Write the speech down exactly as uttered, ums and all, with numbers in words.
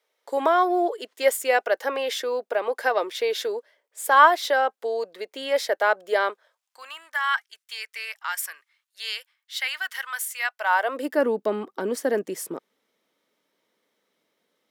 कुमावू इत्यस्य प्रथमेषु प्रमुखवंशेषु सा.श.पू. द्वितीयशताब्द्यां कुनिन्दा इत्येते आसन्, ये शैवधर्मस्य प्रारम्भिकरूपम् अनुसरन्ति स्म।